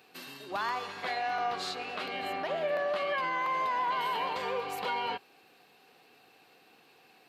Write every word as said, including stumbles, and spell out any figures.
White girl, she's made of